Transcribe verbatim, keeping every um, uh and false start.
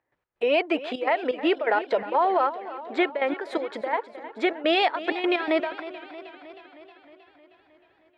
एह् दिक्खियै मिगी बड़ा चंभा होआ जे बैंक सोचदा ऐ जे में अपने ञ्याणे दा